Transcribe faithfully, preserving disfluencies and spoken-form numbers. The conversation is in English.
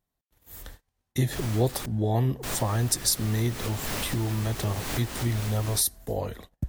If what one finds is made of pure matter, it will never spoil.